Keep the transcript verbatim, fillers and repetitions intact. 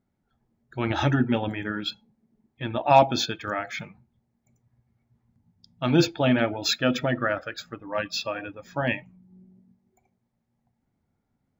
going one hundred millimeters in the opposite direction. On this plane, I will sketch my graphics for the right side of the frame.